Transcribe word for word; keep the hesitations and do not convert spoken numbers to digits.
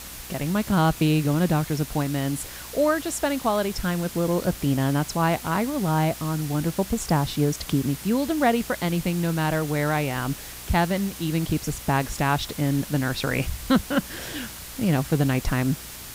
getting my coffee, going to doctor's appointments, or just spending quality time with little Athena. And that's why I rely on Wonderful Pistachios to keep me fueled and ready for anything, no matter where I am. Kevin even keeps a bag stashed in the nursery, you know, for the nighttime